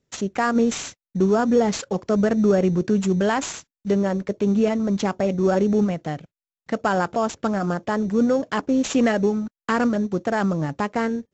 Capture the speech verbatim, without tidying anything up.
Si Kamis, dua belas Oktober dua ribu tujuh belas, dengan ketinggian mencapai dua ribu meter. Kepala Pos Pengamatan Gunung Api Sinabung, Armen Putra mengatakan,